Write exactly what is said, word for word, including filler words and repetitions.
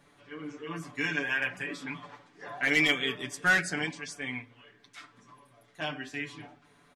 It was it was a good adaptation. I mean, it, it, it spurred some interesting conversation.